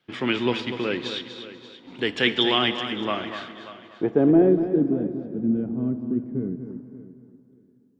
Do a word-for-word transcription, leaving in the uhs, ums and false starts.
from his lofty place. They take delight in life. With their mouths they bless, but in their hearts they curse.